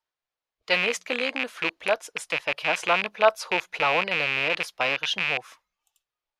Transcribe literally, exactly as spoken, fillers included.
Der nächstgelegene Flugplatz ist der Verkehrslandeplatz Hofplauen in der Nähe des Bayerischen Hof.